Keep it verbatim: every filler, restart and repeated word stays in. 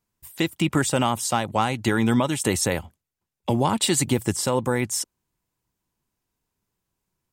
fifty percent off site-wide during their Mother's Day sale. A watch is a gift that celebrates